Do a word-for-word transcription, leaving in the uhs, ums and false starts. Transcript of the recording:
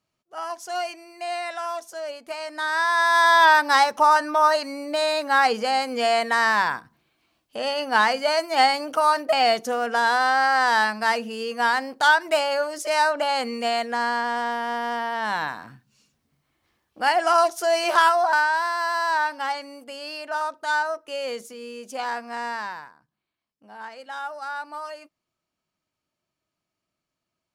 Bọc sôi nê lo sôi thế na, ngày con môi nê ngày dên dên na. Hê ngày dên dên con tê chô la, ngày hì ngàn tám đều xeo đen nê na. Ngày lo sôi hao à, ngày đi lọc tao kê xì chang à. Ngày lao à môi